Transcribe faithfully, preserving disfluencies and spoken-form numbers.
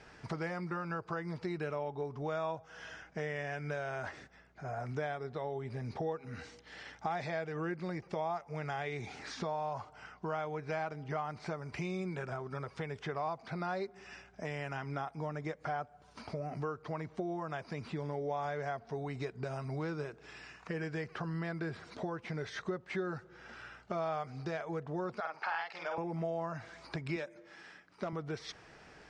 for them during their pregnancy, that all goes well, and uh, uh, that is always important. I had originally thought when I saw where I was at in John seventeen that I was going to finish it off tonight, and I'm not going to get past verse twenty-four, and I think you'll know why after we get done with it. It is a tremendous portion of Scripture um, that was worth unpacking a little more to get some of this